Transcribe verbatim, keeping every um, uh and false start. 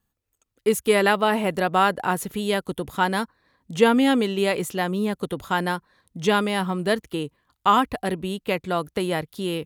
اس کے علاوہ حیدرآباد آصفیہ کتب خانہ، جامعہ ملیہ اسلامیہ کتب خانہ، جامعہ ہمدرد کے آٹھ عربی کیٹلاگ تیار کئے ۔